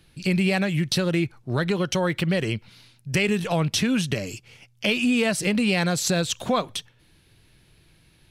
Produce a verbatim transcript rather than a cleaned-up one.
Indiana Utility Regulatory Committee, dated on Tuesday, A E S Indiana says, quote,